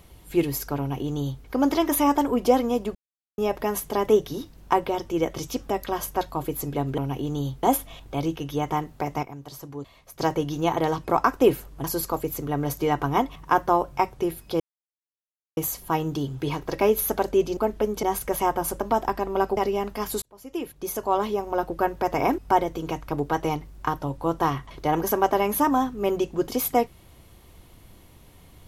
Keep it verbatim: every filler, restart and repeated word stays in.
virus corona ini. Kementerian Kesehatan ujarnya juga menyiapkan strategi agar tidak tercipta klaster covid sembilan belas ini. Dari kegiatan P T M tersebut, strateginya adalah proaktif kasus covid sembilan belas di lapangan atau active case finding. Pihak terkait seperti dinas pencegahan kesehatan setempat akan melakukan pencarian kasus positif di sekolah yang melakukan P T M pada tingkat kabupaten atau kota. Dalam kesempatan yang sama, Mendikbudristek